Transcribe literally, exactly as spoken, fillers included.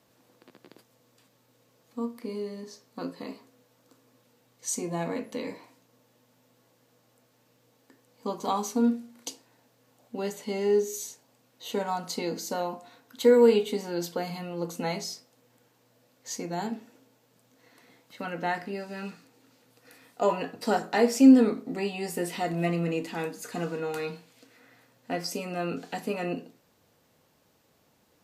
Focus. Okay. See that right there. He looks awesome with his shirt on too. So whichever way you choose to display him, it looks nice. See that? If you want a back view of him. Oh, plus, I've seen them reuse this head many, many times. It's kind of annoying. I've seen them, I think, in,